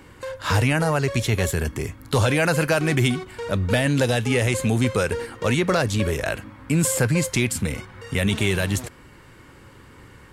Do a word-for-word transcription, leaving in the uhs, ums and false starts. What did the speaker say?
हरियाणा वाले पीछे कैसे रहते? तो हरियाणा सरकार ने भी बैन लगा दिया है इस मूवी पर। और ये बड़ा अजीब है यार, इन सभी स्टेट्स में यानी कि राजस्थान